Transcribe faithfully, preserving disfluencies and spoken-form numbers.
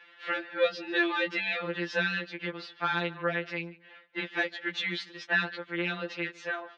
Friend who has no idea what desire to give us fine writing, the effect produced is that of reality itself.